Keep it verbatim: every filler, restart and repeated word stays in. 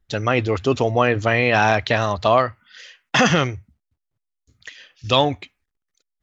Tellement ils durent tous au moins vingt à quarante heures. Donc,